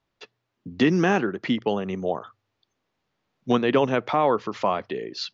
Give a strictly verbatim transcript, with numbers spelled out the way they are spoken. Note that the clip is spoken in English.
didn't matter to people anymore when they don't have power for five days.